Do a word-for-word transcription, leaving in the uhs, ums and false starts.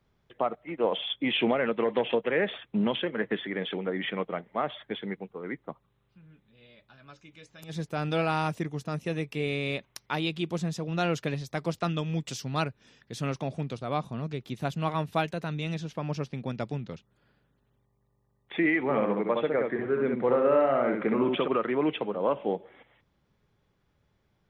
partidos y sumar en otros dos o tres, no se merece seguir en segunda división otro año más, que ese es mi punto de vista. Eh, además, Quique, este año se está dando la circunstancia de que hay equipos en segunda a los que les está costando mucho sumar, que son los conjuntos de abajo, ¿no? Que quizás no hagan falta también esos famosos cincuenta puntos. Sí, bueno, lo que pasa es que al final de temporada el que no lucha por arriba lucha por abajo.